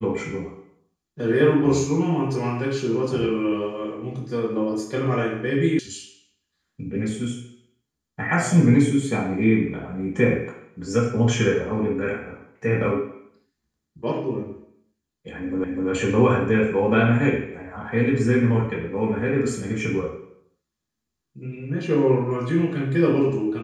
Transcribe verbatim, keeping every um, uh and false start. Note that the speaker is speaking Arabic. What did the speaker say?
برشلونة. الريال وبرشلونة، ما انت ما عندكش دلوقتي غير ممكن ت... لو هتتكلم على امبابي. فينيسيوس. حاسس ان فينيسيوس يعني ايه، يعني تعب بالذات في ماتش اول امبارح ده، تعب قوي. برضه يعني ما ما بقاش اللي هو هداف، هو بقى مهاري، يعني هيقلب زي نيمار كده، اللي هو مهاري بس ما يجيبش جوان. ماشي، هو رونالدينو كان كده برضه، كان